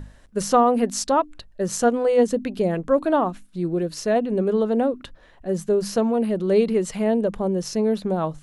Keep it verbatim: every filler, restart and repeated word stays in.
The song had stopped as suddenly as it began, broken off, you would have said, in the middle of a note, as though someone had laid his hand upon the singer's mouth.